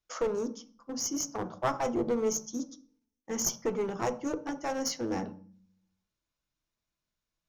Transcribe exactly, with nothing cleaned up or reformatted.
phonique consiste en trois radios domestiques ainsi que d'une radio internationale.